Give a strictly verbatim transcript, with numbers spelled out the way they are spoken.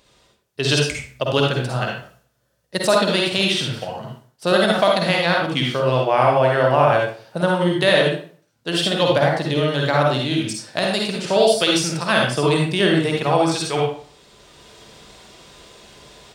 is just a blip in time. It's like a vacation for them. So they're going to fucking hang out with you for a little while while you're alive. And then when you're dead, they're just going to go back to doing their godly dudes. And they control space and time. So in theory, they can always just go